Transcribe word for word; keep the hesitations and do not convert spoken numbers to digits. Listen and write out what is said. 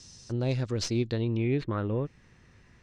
And they have received any news, my lord?